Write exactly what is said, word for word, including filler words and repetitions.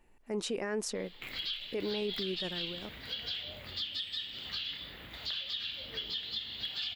And she answered, "It may be that I will."